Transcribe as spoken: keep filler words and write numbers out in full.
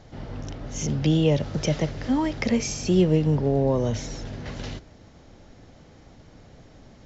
сбер, у тебя такой красивый голос.